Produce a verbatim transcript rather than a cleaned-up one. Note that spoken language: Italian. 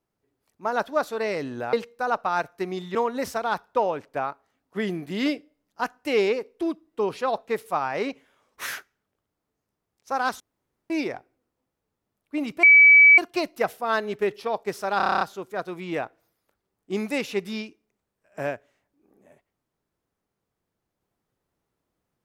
ma la tua sorella ha scelta la parte migliore, non le sarà tolta, quindi a te tutto ciò che fai sarà via. Quindi perché ti affanni per ciò che sarà soffiato via, invece di eh,